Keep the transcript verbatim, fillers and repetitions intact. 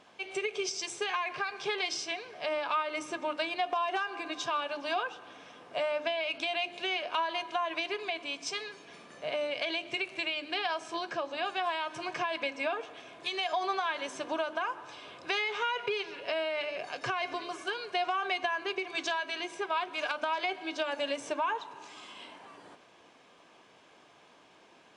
Elektrik işçisi Erkan Keleş'in e, ailesi burada. Yine bayram günü çağrılıyor e, ve gerekli aletler verilmediği için e, elektrik direğinde asılı kalıyor ve hayatını kaybediyor. Yine onun ailesi burada. Ve her bir e, kaybımızın devam eden de bir mücadelesi var, bir adalet mücadelesi var.